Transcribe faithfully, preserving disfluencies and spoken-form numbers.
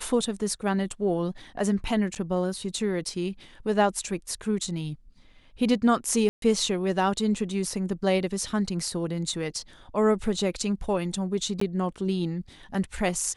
foot of this granite wall as impenetrable as futurity, without strict scrutiny. He did not see a fissure without introducing the blade of his hunting sword into it, or a projecting point on which he did not lean and press